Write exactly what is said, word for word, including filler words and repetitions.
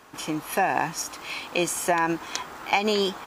First is um, any